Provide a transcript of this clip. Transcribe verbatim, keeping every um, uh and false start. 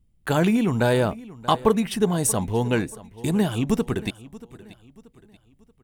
കളിയിലുണ്ടായ അപ്രതീക്ഷിതമായ സംഭവങ്ങൾ എന്നെ അത്ഭുതപ്പെടുത്തി.